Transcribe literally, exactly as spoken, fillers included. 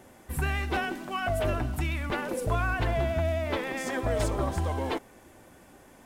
Say that once the tear has fallen. Serious Rasta boy.